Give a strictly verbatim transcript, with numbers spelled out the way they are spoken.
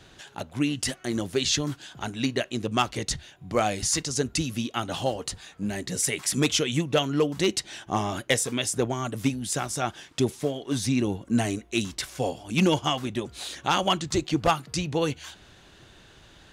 a great innovation and leader in the market by Citizen T V and Hot ninety-six. Make sure you download it. Uh, S M S the word View Sasa to four zero nine eight four. You know how we do. I want to take you back, D-Boy.